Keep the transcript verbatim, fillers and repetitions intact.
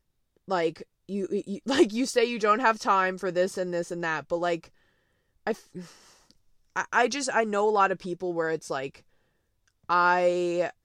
like, you, you, like, you say you don't have time for this and this and that, but, like, I, I just, I know a lot of people where it's, like, I